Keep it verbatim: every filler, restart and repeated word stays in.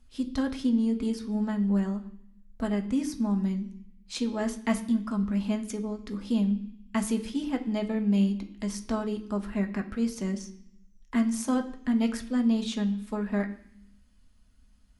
He thought he knew this woman well, but at this moment she was as incomprehensible to him as if he had never made a study of her caprices and sought an explanation for her